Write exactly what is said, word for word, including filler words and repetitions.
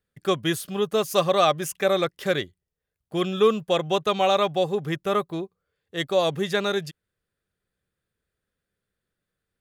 ଏକ ବିସ୍ମୃତ ସହର ଆବିଷ୍କାର ଲକ୍ଷ୍ୟରେ କୁନ୍ ଲୁନ୍ ପର୍ବତମାଳାର ବହୁ ଭିତରକୁ ଏକ ଅଭିଯାନରେ ଯି